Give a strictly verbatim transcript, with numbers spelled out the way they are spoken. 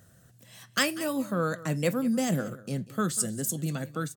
I know her. I've never met her in person. This will be my first